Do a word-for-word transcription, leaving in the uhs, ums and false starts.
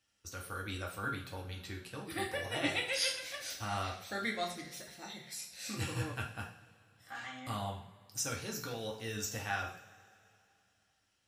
a Furby. The Furby told me to kill people. Hey. Uh, Furby wants me to set fires. Fire. Um, so his goal is to have